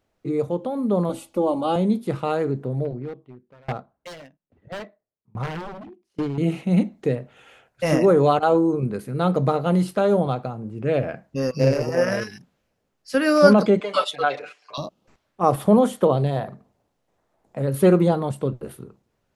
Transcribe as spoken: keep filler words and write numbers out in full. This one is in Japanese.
えーほとんどの人は毎日入ると思うよって言ったら、ええ、え、毎日ってすごいええ、笑うんですよ。なんかバカにしたような感じで、えええ、ーそれはどんな経験ってないですか？あ、その人はね、えーセルビアの人です。